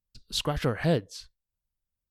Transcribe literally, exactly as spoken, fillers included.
scratch our heads.